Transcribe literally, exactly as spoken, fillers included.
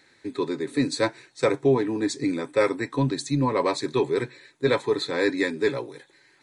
de defensa zarpó el lunes en la tarde con destino a la base Dover de la Fuerza Aérea en Delaware.